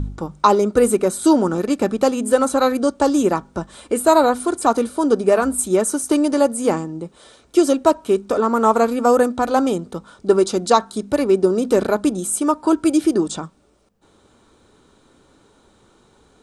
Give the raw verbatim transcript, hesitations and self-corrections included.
Alle imprese che assumono e ricapitalizzano sarà ridotta l'I R A P e sarà rafforzato il fondo di garanzia a sostegno delle aziende. Chiuso il pacchetto, la manovra arriva ora in Parlamento, dove c'è già chi prevede un iter rapidissimo a colpi di fiducia.